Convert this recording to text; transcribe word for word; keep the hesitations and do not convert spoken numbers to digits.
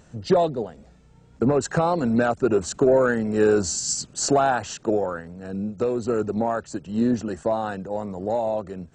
juggling. The most common method of scoring is slash scoring, and those are the marks that you usually find on the log. And